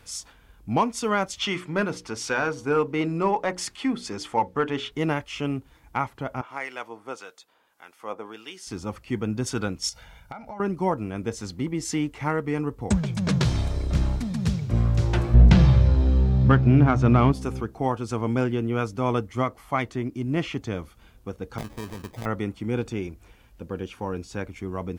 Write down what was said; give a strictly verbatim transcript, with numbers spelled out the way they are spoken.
Montserrat's chief minister says there'll be no excuses for British inaction after a high-level visit and further releases of Cuban dissidents. I'm Oren Gordon, and this is B B C Caribbean Report. Britain has announced a three-quarters of a million U S dollar drug-fighting initiative with the countries of the Caribbean community. The British Foreign Secretary Robin